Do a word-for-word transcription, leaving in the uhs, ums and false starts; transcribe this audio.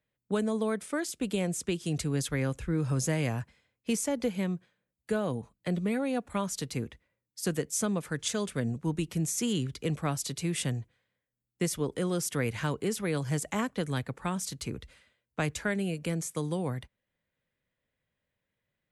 When the Lord first began speaking to Israel through Hosea, he said to him, "Go and marry a prostitute, so that some of her children will be conceived in prostitution." This will illustrate how Israel has acted like a prostitute by turning against the Lord.